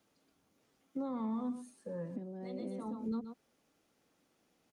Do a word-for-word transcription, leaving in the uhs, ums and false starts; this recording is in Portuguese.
Nossa, Ela é, não, não.